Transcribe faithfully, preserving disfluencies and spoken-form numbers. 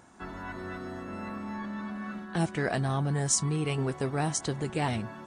After an ominous meeting with the rest of the gang,